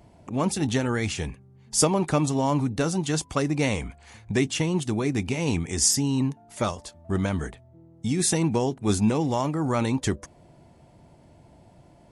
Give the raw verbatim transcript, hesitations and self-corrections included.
Once in a generation, someone comes along who doesn't just play the game. They change the way the game is seen, felt, remembered. Usain Bolt was no longer running to